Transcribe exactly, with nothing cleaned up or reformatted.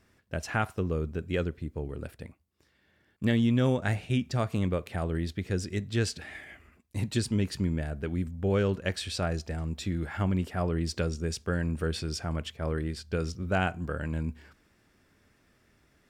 That's half the load that the other people were lifting. Now, you know, I hate talking about calories because it just, it just makes me mad that we've boiled exercise down to how many calories does this burn versus how much calories does that burn. And